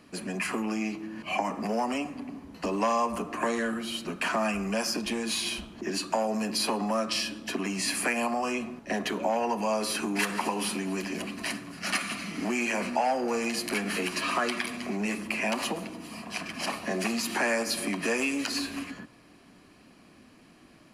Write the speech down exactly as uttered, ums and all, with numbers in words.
It's been truly heartwarming. The love, the prayers, the kind messages, it has all meant so much to Lee's family and to all of us who work closely with him. We have always been a tight-knit council, and these past few days,